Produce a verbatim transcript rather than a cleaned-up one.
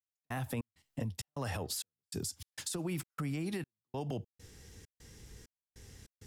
staffing, and telehealth services. So we've created global